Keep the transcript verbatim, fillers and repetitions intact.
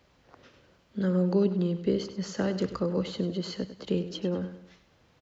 новогодние песни садика восемьдесят третьего